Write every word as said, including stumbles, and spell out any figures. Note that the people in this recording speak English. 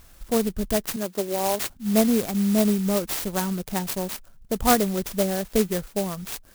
For the protection of the walls, many and many moats surround the castles, the part in which they are a figure forms.